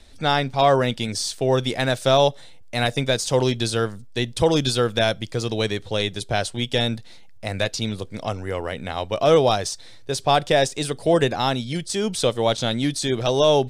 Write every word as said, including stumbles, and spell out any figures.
nine power rankings for the N F L, and I think that's totally deserved. They totally deserve that because of the way they played this past weekend, and that team is looking unreal right now. But otherwise, this podcast is recorded on YouTube, so if you're watching on YouTube, hello.